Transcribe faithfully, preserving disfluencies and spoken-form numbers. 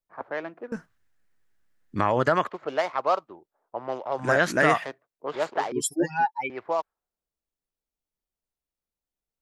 فعلا كده. ما هو ده مكتوب في اللائحه برضه. هم هم يا لا اسطى لائحة يا بُص اسطى بُص لائحة عيفوها عيفوها